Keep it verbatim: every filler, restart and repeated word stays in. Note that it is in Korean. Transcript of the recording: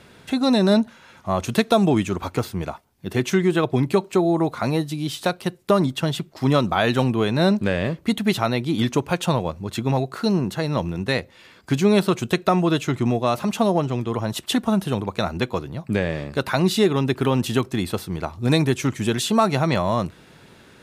최근에는 주택담보 위주로 바뀌었습니다. 대출 규제가 본격적으로 강해지기 시작했던 이천십구 년 말 정도에는 네. 피투피 잔액이 일조 팔천억 원, 뭐 지금하고 큰 차이는 없는데 그중에서 주택담보대출 규모가 삼천억 원 정도로 한 십칠 퍼센트 정도밖에 안 됐거든요. 네. 그러니까 당시에 그런데 그런 지적들이 있었습니다. 은행 대출 규제를 심하게 하면